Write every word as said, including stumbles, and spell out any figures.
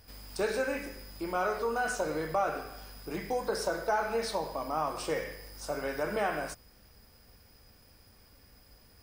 જર્જરિત ઇમારતોના સર્વે બાદ રિપોર્ટ સરકારને સોંપવામાં આવશે. સર્વે દરમિયાન